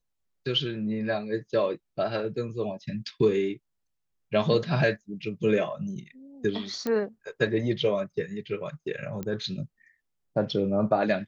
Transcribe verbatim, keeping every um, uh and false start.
就是你两个脚把他的凳子往前推，然后他还阻止不了你，就是是他就一直往前一直往前，然后他只能他只能把两